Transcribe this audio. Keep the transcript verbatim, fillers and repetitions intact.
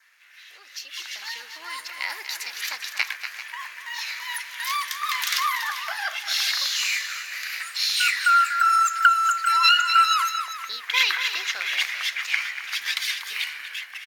チビタすごいね。来た来た来た。痛いってそれ。